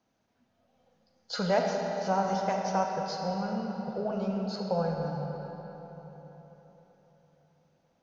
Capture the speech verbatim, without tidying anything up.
Zuletzt sah sich Edzard gezwungen, Groningen zu räumen.